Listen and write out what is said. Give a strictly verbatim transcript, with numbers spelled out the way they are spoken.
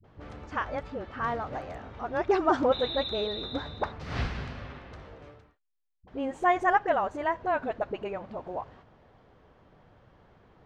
拆一條呔落嚟啊！我覺得今日好值得紀念啊！連細細粒嘅螺絲咧，都有佢特別嘅用途嘅喎。